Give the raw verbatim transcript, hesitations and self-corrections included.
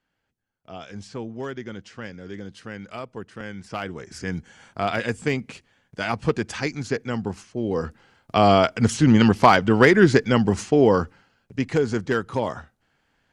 Uh, and so where are they going to trend? Are they going to trend up or trend sideways? And uh, I, I think that I'll put the Titans at number four, uh, excuse me, number five, the Raiders at number four because of Derek Carr.